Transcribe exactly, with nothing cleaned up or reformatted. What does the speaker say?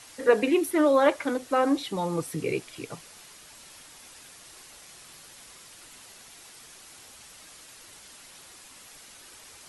Bilimsel olarak kanıtlanmış mı olması gerekiyor?